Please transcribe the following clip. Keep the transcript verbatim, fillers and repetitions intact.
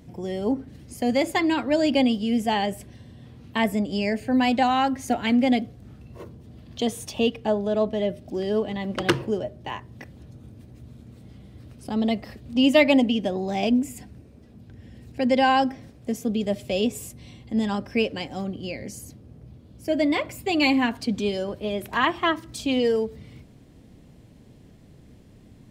glue. So this I'm not really going to use as as an ear for my dog, so I'm going to just take a little bit of glue and I'm going to glue it back. So I'm going to, these are going to be the legs for the dog. This will be the face, and then I'll create my own ears. So the next thing I have to do is I have to